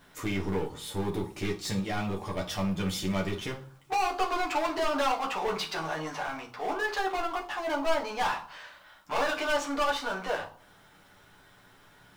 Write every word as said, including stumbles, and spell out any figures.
부이후로 소득 계층 양극화가 점점 심화됐죠? 뭐 어떤 분은 좋은 대학 나오고 좋은 직장 다니는 사람이 돈을 잘 버는 건 당연한 거 아니냐? 뭐 이렇게 말씀도 하시는데